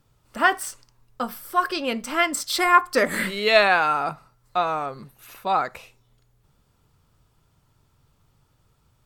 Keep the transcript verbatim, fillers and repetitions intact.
That's a fucking intense chapter. Yeah. Um, fuck.